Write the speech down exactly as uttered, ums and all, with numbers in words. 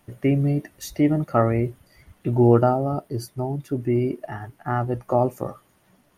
With teammate Stephen Curry, Iguodala is known to be an avid golfer.